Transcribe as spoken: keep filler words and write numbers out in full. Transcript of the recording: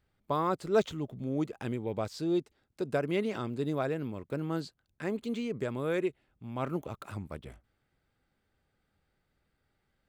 پانژھ لچھ لُکھ موٗدۍ امہِ وبا سۭتۍ تہٕ درمیٲنی آمدنی والٮ۪ن مُلکن منٛز امہِ کِنۍ چھِ یہِ بٮ۪مٲرۍ مرنُک اکھ اہم وجہ۔